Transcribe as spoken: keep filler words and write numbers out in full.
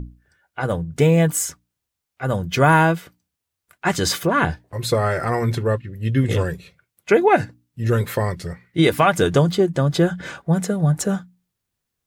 I don't dance. I don't drive. I just fly. I'm sorry. I don't interrupt you. You do yeah. drink. Drink what? You drink Fanta. Yeah, Fanta. Don't you? Don't you? Wanta, wanta.